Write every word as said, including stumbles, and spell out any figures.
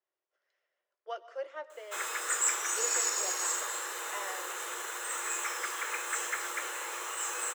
What could have been isn't what happened. And